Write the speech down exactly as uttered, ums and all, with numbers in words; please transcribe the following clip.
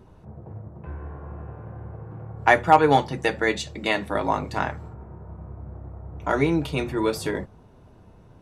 I probably won't take that bridge again for a long time. Irene came through Worcester